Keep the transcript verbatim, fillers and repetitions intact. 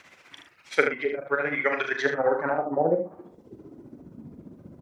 So you get up early, you go into the gym and working out in the morning?